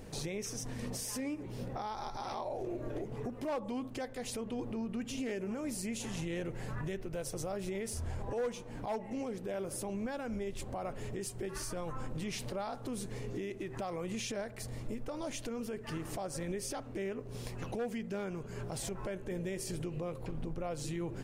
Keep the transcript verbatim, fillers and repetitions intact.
sem a, a, o, o produto, que é a questão do, do, do dinheiro. Não existe dinheiro dentro dessas agências. Hoje, algumas delas são meramente para expedição de extratos e, e talões de cheques. Então, nós estamos aqui fazendo esse apelo, convidando as superintendências do Banco do Brasil